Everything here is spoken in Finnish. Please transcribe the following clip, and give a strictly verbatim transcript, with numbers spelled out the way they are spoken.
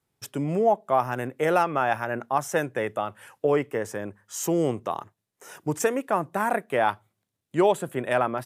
pysty muokkaamaan hänen elämää ja hänen asenteitaan oikeaan suuntaan. Mutta se, mikä on tärkeää Joosefin elämässä,